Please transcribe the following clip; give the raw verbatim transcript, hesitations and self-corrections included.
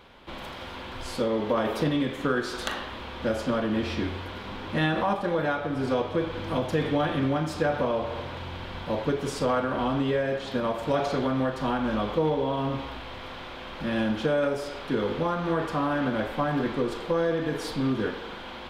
So by tinning it first, that's not an issue. And often what happens is I'll put, I'll take one, in one step I'll, I'll put the solder on the edge, then I'll flux it one more time, then I'll go along and just do it one more time, and I find that it goes quite a bit smoother.